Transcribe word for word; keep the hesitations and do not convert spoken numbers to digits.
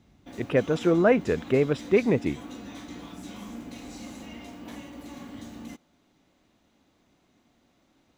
It kept us related, gave us dignity.